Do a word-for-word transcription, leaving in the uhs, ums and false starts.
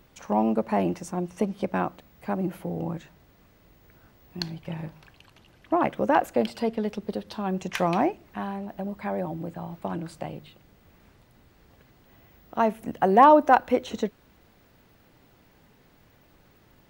stronger paint as I'm thinking about coming forward. There we go. Right, well that's going to take a little bit of time to dry, and then we'll carry on with our final stage. I've allowed that picture to